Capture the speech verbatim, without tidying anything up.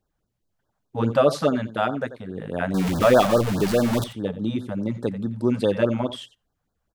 وانت اصلا انت عندك ال- يعني ضيع ضربه جزاء الماتش اللي قبليه، فان انت تجيب جون زي ده الماتش